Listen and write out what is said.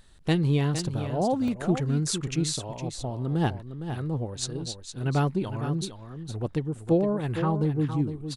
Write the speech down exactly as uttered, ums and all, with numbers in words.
Then he asked then about he asked all about the accoutrements which he saw which he upon saw the men, and the horses, and, the horses, and about the and arms, about the arms, and what they were for, and how they were used.